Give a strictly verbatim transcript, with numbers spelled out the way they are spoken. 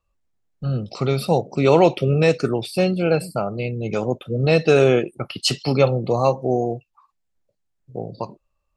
음, 그래서 그 여러 동네, 그 로스앤젤레스 안에 있는 여러 동네들 이렇게 집 구경도 하고, 뭐 막